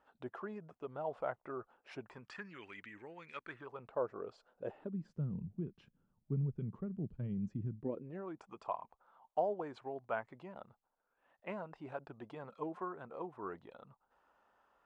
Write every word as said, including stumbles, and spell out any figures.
decreed that the malefactor should continually be rolling up a hill in Tartarus a heavy stone, which, when with incredible pains he had brought nearly to the top, always rolled back again, and he had to begin over and over again.